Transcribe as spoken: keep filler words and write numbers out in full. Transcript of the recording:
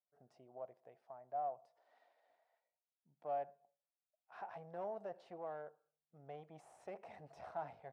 what if they find out? But I know that you are maybe sick and tired